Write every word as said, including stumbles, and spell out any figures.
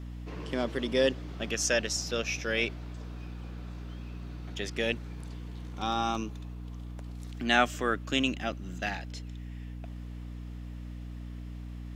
Came out pretty good. Like I said, it's still straight, which is good. Um, now for cleaning out that.